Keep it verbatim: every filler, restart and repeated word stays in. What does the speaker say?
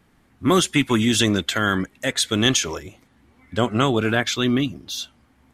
Most people using the term "exponentially" don't know what it actually means.